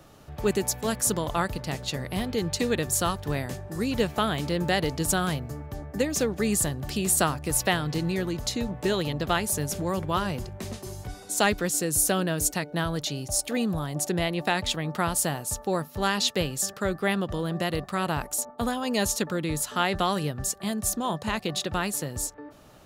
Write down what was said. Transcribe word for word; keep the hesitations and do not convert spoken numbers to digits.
With its flexible architecture and intuitive software, redefined embedded design. There's a reason P S O C is found in nearly two billion devices worldwide. Cypress's Sonos technology streamlines the manufacturing process for flash-based programmable embedded products, allowing us to produce high volumes and small package devices.